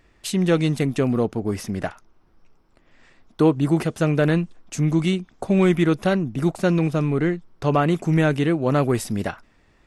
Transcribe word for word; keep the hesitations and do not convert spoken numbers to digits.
심적인 쟁점으로 보고 있습니다. 또 미국 협상단은 중국이 콩을 비롯한 미국산 농산물을 더 많이 구매하기를 원하고 있습니다.